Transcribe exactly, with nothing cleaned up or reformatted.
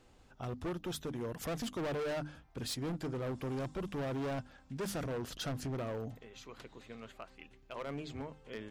Al puerto exterior. Francisco Barea, presidente de la Autoridad Portuaria de Ferrol-Chancibrao. Eh, su ejecución no es fácil. Ahora mismo el